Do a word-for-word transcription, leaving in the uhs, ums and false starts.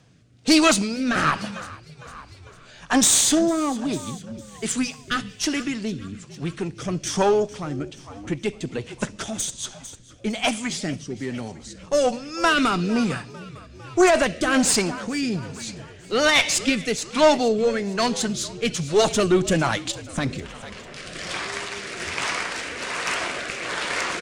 He was mad. And so are we if we actually believe we can control climate predictably. The costs, in every sense, will be enormous. Oh, mamma mia! We are the dancing queens. Let's give this global warming nonsense its Waterloo tonight. Thank you.